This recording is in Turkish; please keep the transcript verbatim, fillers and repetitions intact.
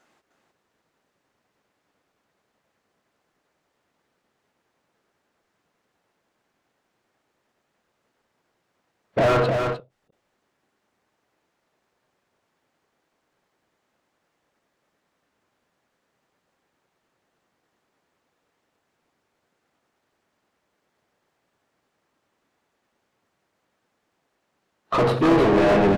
Evet, evet. Katılıyorum yani.